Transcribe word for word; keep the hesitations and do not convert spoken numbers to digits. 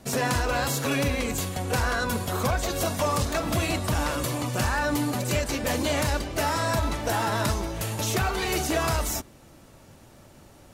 Раскрыть, там хочется волком быть, там, там, где тебя нет, там, там черный идет.